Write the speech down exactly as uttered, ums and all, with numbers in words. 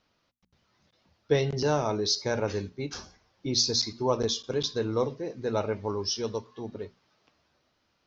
Penja a l'esquerra del pit i se situa després de l'Orde de la Revolució d'Octubre.